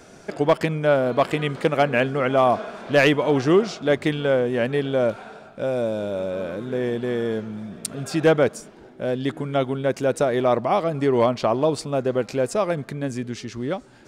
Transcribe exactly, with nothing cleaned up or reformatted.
وباقيين باقيين يمكن غنعلنوا على لاعب او جوج، لكن يعني الانتدابات اللي كنا قلنا ثلاثه الى اربعه غنديروها ان شاء الله. وصلنا دابا ثلاثه، غيمكننا نزيدوا شي شويه.